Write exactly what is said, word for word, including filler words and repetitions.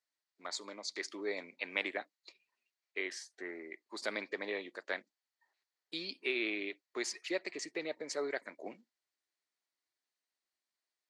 más o menos, que estuve en, en Mérida, este, justamente Mérida, Yucatán. Y eh, pues fíjate que sí tenía pensado ir a Cancún.